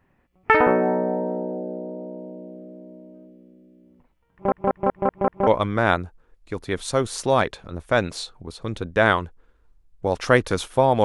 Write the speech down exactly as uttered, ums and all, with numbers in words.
For a man guilty of so slight an offence was hunted down, while traitors far more